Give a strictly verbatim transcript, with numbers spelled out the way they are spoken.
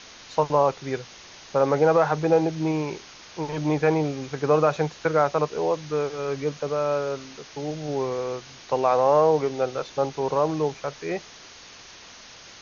صالة كبيرة. فلما جينا بقى حبينا نبني نبني تاني في الجدار ده عشان ترجع ثلاث اوض، جبنا بقى الطوب وطلعناه وجبنا الاسمنت والرمل ومش عارف ايه.